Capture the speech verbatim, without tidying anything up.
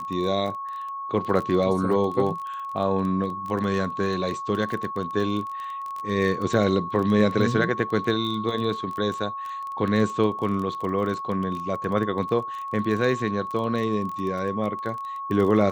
identidad corporativa, a un Exacto. logo, a un, por mediante la historia que te cuente el, eh, o sea, la- por mediante la historia Ujú. que te cuente el dueño de su empresa, con esto, con los colores, con el- la temática, con todo, empieza a diseñar toda una identidad de marca y luego la